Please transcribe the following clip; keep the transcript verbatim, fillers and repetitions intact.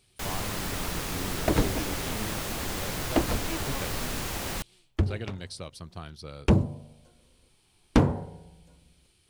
I get them mixed up sometimes. Uh,